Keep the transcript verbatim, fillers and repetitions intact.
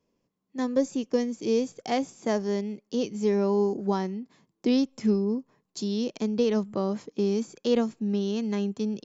number sequence is S seven eight zero one three two G and date of birth is eight of May nineteen